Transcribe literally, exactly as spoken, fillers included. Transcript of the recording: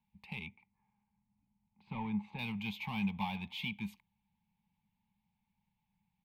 take. So instead of just trying to buy the cheapest